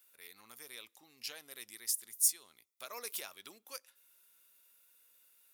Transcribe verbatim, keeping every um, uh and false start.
e non avere alcun genere di restrizioni. Parole chiave dunque: